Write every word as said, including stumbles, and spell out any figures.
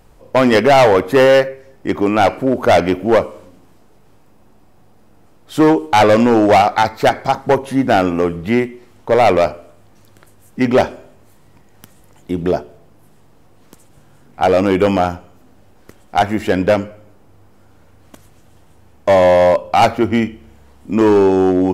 onye ga oche ikuna puka gekwa so alono wa acha papochi na loje kola lo igla igla alono idoma achu shendam o achu hi no